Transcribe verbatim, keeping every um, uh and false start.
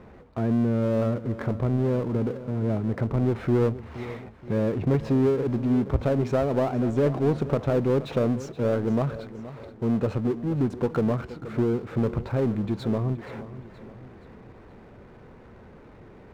eine Kampagne oder äh, ja, eine Kampagne für, äh, ich möchte die Partei nicht sagen, aber eine sehr große Partei Deutschlands äh, gemacht. Und das hat mir übelst Bock gemacht, für, für eine Partei ein Video zu machen.